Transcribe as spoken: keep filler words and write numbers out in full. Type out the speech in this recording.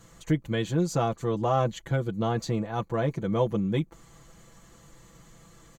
Strict measures after a large COVID nineteen outbreak at a Melbourne meat